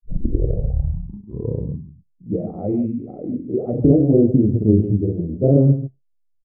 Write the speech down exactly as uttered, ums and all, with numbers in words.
Yeah, I, I I don't really see the situation getting any better.